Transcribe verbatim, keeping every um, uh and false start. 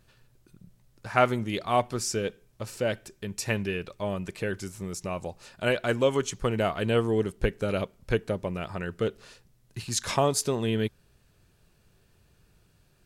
having the opposite effect intended on the characters in this novel. And I, I love what you pointed out. I never would have picked that up, picked up on that, Hunter, but he's constantly making